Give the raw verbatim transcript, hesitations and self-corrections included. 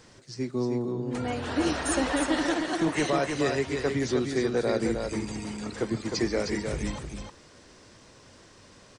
किसी को नहीं क्योंकि बात यह है कि कभी जुल्फे इधर आ रही थी और कभी पीछे जा रही जा रही थी।